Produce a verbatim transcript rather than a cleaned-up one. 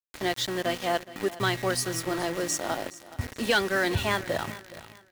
connection that I had with my horses when I was uh, younger and had them.